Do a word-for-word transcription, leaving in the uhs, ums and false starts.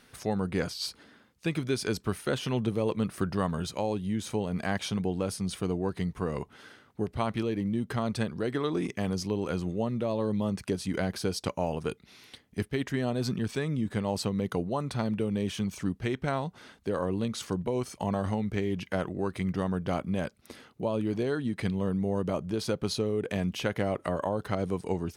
Former guests. Think of this as professional development for drummers, all useful and actionable lessons for the working pro. We're populating new content regularly, and as little as one dollar a month gets you access to all of it. If Patreon isn't your thing, you can also make a one-time donation through PayPal. There are links for both on our homepage at working drummer dot net. While you're there, you can learn more about this episode and check out our archive of over